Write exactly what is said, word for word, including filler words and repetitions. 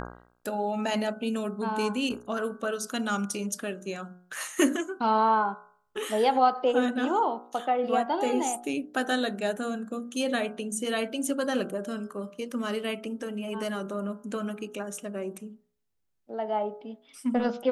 तो मैंने अपनी नोटबुक दे दी हाँ और ऊपर उसका नाम चेंज कर दिया। हाँ, भैया बहुत तेज है ना। थी वो, पकड़ लिया बहुत था तेज उन्होंने। थी, पता लग गया था उनको कि ये राइटिंग से राइटिंग से पता लग गया था उनको कि ये तुम्हारी राइटिंग तो नहीं आई, हाँ, देना दोनों दोनों की क्लास लगाई थी। लगाई थी। फिर उसके